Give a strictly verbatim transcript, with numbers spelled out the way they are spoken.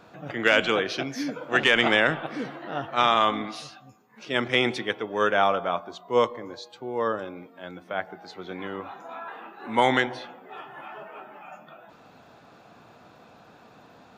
Congratulations. We're getting there. Um, campaign to get the word out about this book and this tour and, and the fact that this was a new moment